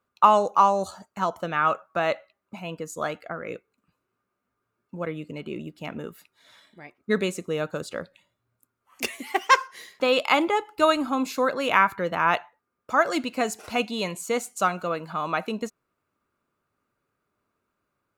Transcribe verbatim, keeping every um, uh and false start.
I'll I'll help them out. But Hank is like, all right, what are you going to do? You can't move. Right. You're basically a coaster. They end up going home shortly after that, partly because Peggy insists on going home. I think this